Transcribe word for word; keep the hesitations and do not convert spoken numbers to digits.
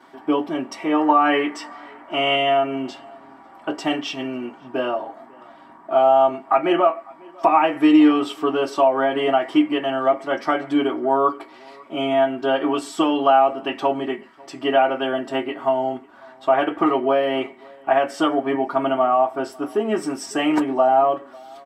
built-in taillight, and attention bell. Um, I've made about five videos for this already, and I keep getting interrupted. I tried to do it at work, and uh, it was so loud that they told me to, to get out of there and take it home. So I had to put it away. I had several people come into my office. The thing is insanely loud.